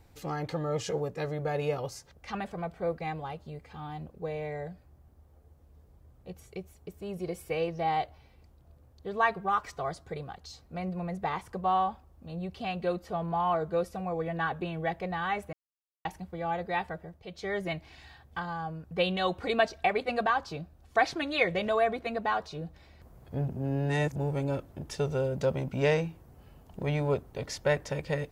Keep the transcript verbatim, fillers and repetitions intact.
flying commercial with everybody else. Coming from a program like UConn, where it's it's it's easy to say that they're like rock stars pretty much. Men's and women's basketball. I mean, you can't go to a mall or go somewhere where you're not being recognized and asking for your autograph or for pictures, and um, they know pretty much everything about you. Freshman year, they know everything about you. And then moving up to the W N B A, where you would expect Tech